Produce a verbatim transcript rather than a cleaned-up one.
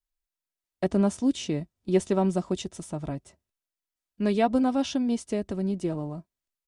Это на случай, если вам захочется соврать. Но я бы на вашем месте этого не делала.